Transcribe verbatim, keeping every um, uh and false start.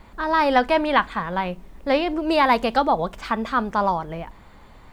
อะไรแล้วแกมีหลักฐานอะไรแล้วมีอะไรแกก็บอกว่าฉันทำตลอดเลยอะ